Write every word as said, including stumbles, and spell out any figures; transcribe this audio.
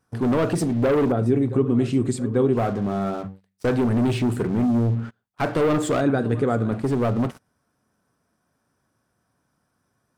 وان هو كسب الدوري بعد يورجن كلوب مشي، وكسب الدوري بعد ما ساديو ماني مشي وفيرمينيو. حتى هو نفسه قال بعد ما كده بعد ما كسب بعد ما